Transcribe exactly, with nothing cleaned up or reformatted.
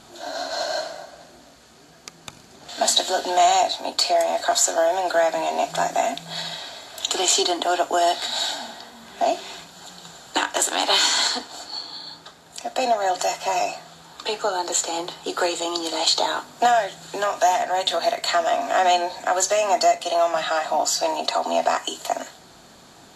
Must have looked mad, me tearing across the room and grabbing her neck like that. At least you didn't do it at work. Hey? No, it doesn't matter. I've been a real dick, eh? People understand. You're grieving and you lashed out. No, not that. Rachel had it coming. I mean, I was being a dick getting on my high horse when you told me about Ethan.